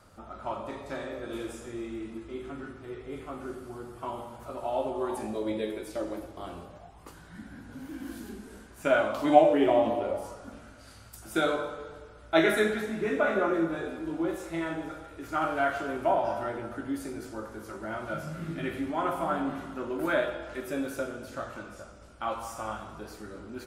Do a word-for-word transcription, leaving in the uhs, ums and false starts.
uh, called Dictée, that is a eight hundred word poem of all the words in Moby Dick that start with un. So we won't read all of those. So I guess I would just begin by noting that LeWitt's hand is not actually involved, right, in producing this work that's around us. And if you want to find the LeWitt, it's in the set of instructions outside this room. This